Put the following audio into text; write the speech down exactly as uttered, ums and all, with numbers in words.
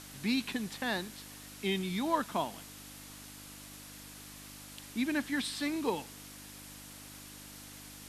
Be content in your calling. Even if you're single,